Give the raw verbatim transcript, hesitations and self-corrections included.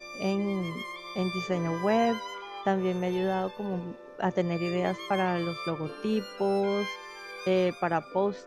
en, en diseño web. También me ha ayudado como a tener ideas para los logotipos, eh, para post